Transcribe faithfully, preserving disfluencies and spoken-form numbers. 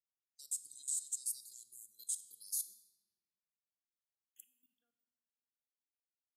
A czy będzie dzisiaj czas na to, żeby wybrać się do lasu?